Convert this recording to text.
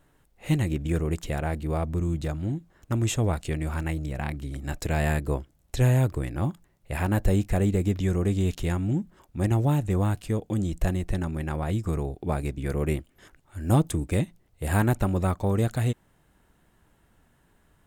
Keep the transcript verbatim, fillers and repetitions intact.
Hena gĩthiũrũrĩ kĩa rangi wa blue njamu na mũico wakĩo nĩ ũhanainie rangi na triangle. Triangle ĩno ĩhana ta ĩikarĩire gĩthiũrũrĩ gĩkĩ amu mwena wa thĩ wakĩo ũnyitanĩte na mwena wa igũrũ wa gĩthiũrũrĩ. No tuge ĩhana ta mũthako ũrĩa kahĩ